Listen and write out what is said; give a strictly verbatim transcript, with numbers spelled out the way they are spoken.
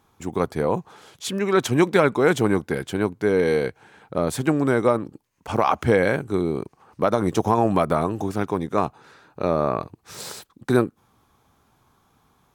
좋을 것 같아요. 십육 일날 저녁 때 할 거예요. 저녁 때. 저녁 때 어, 세종문화회관 바로 앞에 그 마당 있죠. 광화문 마당. 거기서 할 거니까 어, 그냥